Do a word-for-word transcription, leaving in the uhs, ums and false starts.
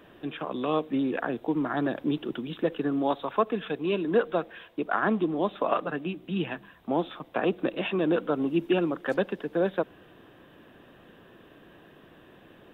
ان شاء الله هيكون معانا مية اتوبيس، لكن المواصفات الفنيه اللي نقدر يبقى عندي مواصفه اقدر اجيب بيها مواصفه بتاعتنا احنا نقدر نجيب بيها المركبات تتناسب